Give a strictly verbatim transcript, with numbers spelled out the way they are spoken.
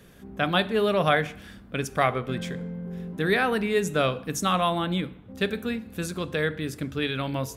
That might be a little harsh, but it's probably true. The reality is, though, it's not all on you. Typically, physical therapy is completed almost